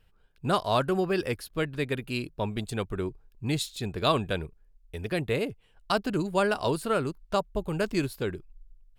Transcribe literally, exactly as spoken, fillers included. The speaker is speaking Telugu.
నా ఆటోమొబైల్ ఎక్స్పర్ట్ దగ్గరికి పంపించినప్పుడు నిశ్చింతగా ఉంటాను, ఎందుకంటే అతడు వాళ్ళ అవసరాలు తప్పకుండా తీరుస్తాడు.